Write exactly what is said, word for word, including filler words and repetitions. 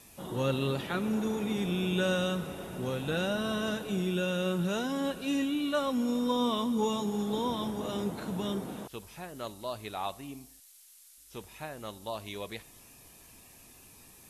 والحمد لله ولا إله إلا الله والله أكبر سبحان الله العظيم سبحان الله وبحمده